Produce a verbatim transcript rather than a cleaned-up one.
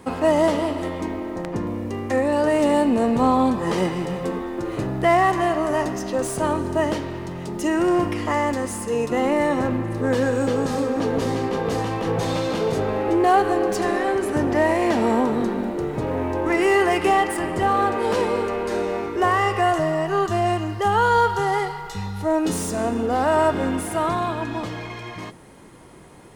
Early in the morning, that little extra something to kind of see them through. Nothing turns the day on, really gets it dawning, like a little bit of loving from some loving someone.